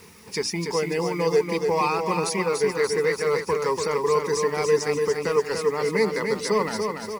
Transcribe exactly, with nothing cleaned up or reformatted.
H cinco N uno de tipo A, conocida desde hace décadas por causar brotes en aves e infectar ocasionalmente a personas.